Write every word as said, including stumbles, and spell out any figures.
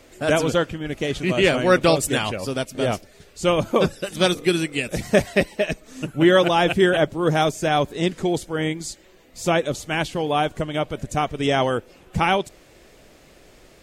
That's that was our communication last yeah, night. Yeah, we're adults now, show. so that's best. Yeah. So that's about as good as it gets. We are live here at Brewhouse South in Cool Springs, site of Smash Roll Live, coming up at the top of the hour. Kyle